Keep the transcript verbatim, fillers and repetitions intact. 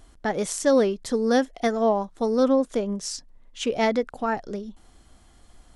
But it's silly to live at all for little things, she added quietly.